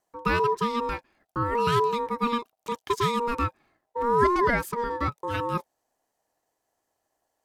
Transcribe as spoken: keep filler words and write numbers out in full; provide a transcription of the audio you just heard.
ദാനം ചെയ്യുന്ന online ലിങ്കുകളിൽ click ചെയ്യുന്നത് മൂന്ന് ദിവസം മുമ്പ് ഞാൻ